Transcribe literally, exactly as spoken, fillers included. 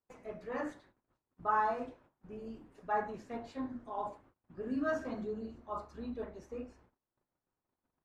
addressed by the by the section of grievous injury of three twenty-six